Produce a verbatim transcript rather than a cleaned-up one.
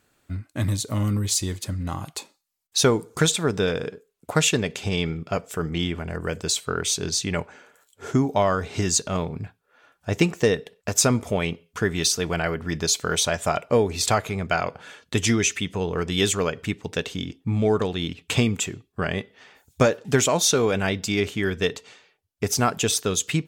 and his own received him not. So, Christopher, the question that came up for me when I read this verse is, you know, who are his own? I think that at some point previously when I would read this verse, I thought, oh, he's talking about the Jewish people or the Israelite people that he mortally came to, right? But there's also an idea here that it's not just those people.